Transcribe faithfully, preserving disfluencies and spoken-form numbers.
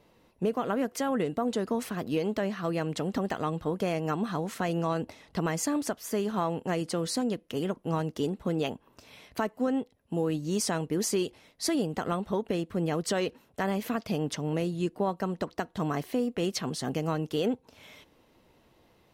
美國紐約州聯邦最高法院對後任總統特朗普嘅揞口費案同埋三十四項偽造商業記錄案件判刑。法官梅爾尚表示，雖然特朗普被判有罪，但係法庭從未遇過咁獨特同埋非比尋常嘅案件。